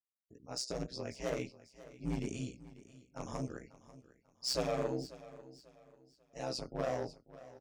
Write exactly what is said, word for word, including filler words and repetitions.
my stomach was like, hey, you need to eat. I'm hungry. So I was like, well,